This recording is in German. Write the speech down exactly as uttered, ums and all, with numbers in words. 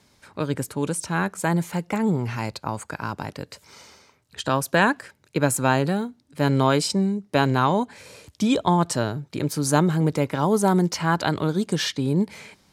Ulrikes Todestag seine Vergangenheit aufgearbeitet. Stausberg, Eberswalde, Verneuchen, Bernau, die Orte, die im Zusammenhang mit der grausamen Tat an Ulrike stehen,